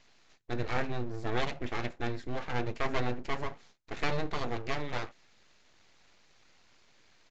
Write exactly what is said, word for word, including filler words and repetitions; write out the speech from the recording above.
نادي الاهلي، نادي الزمالك، مش عارف نادي سموحه، نادي كذا نادي كذا. تخيل انت بتجمع